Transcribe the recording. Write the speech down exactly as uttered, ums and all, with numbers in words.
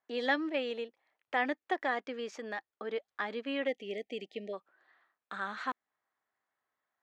ഇളം വെയിലിൽ തണുത്ത കാറ്റ് വീശുന്ന ഒരു അരുവിയുടെ തീരത്തിരിക്കുമ്പോ, ആഹാ!